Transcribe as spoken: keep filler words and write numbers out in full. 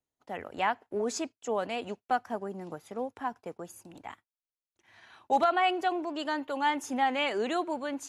달러, 약 오십조 원에 육박하고 있는 것으로 파악되고 있습니다. 오바마 행정부 기간 동안 지난해 의료 부분